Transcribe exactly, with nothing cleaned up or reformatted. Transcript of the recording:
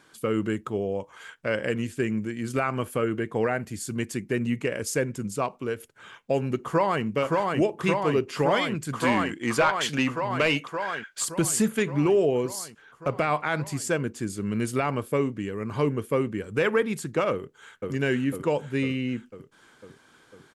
phobic or uh, anything that is Islamophobic or anti-Semitic, then you get a sentence uplift on the crime. But crime, what people crime, are trying crime, to crime, do is crime, actually crime, make crime, specific crime, laws crime, crime, about anti-Semitism crime. and Islamophobia and homophobia. They're ready to go. You know, you've got the...